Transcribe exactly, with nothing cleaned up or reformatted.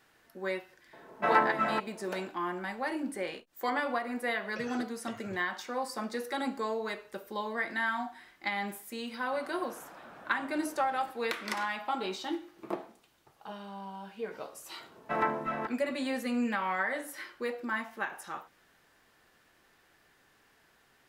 with what I may be doing on my wedding day. For my wedding day, I really want to do something natural, so I'm just gonna go with the flow right now and see how it goes. I'm gonna start off with my foundation. Uh, here it goes. I'm gonna be using NARS with my flat top.